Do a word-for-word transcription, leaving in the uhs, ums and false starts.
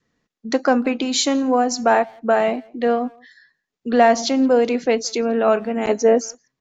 The competition was backed by the Glastonbury Festival organisers.